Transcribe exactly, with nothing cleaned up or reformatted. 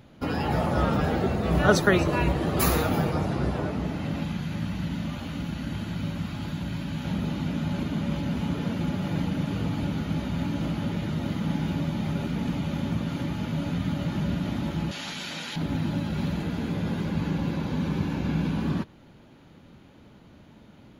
That's crazy.